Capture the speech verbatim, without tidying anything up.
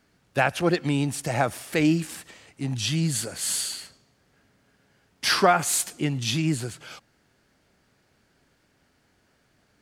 That's what it means to have faith in Jesus. Trust in Jesus.